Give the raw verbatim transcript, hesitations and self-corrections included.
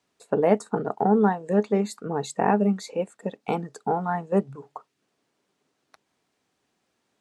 It ferlet fan de online wurdlist mei staveringshifker en it online wurdboek.